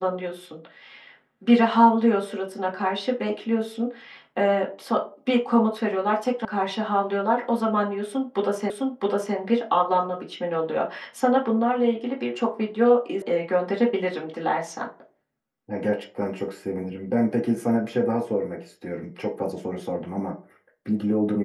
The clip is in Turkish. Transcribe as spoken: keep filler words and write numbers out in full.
kullanıyorsun. Biri havlıyor suratına karşı, bekliyorsun. Eee, so bir komut veriyorlar, tekrar karşı havlıyorlar. O zaman diyorsun, bu da senin bu da senin bir avlanma biçimin oluyor. Sana bunlarla ilgili birçok video iz eee, gönderebilirim dilersen. Ya gerçekten çok sevinirim. Ben peki sana bir şey daha sormak istiyorum. Çok fazla soru sordum ama bilgili olduğunu